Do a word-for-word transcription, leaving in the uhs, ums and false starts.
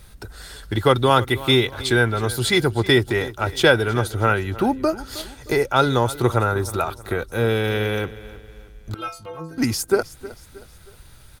Vi ricordo anche che accedendo al nostro sito potete accedere al nostro canale YouTube e al nostro canale Slack. Eh, last but not least,